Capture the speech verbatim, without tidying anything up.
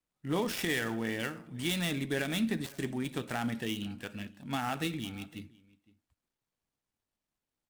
Lo shareware viene liberamente distribuito tramite internet, ma ha dei limiti.